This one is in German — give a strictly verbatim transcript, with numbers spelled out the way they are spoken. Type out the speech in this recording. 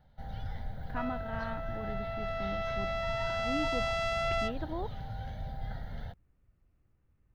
Kamera wurde gespielt von Rodrigo Pedro.